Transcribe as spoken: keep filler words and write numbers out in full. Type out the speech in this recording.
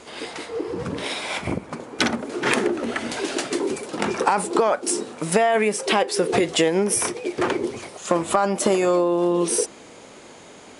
I've got various types of pigeons, from fantails